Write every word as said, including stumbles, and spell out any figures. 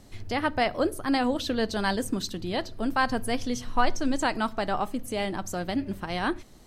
Der hat bei uns an der Hochschule Journalismus studiert und war tatsächlich heute Mittag noch bei der offiziellen Absolventenfeier.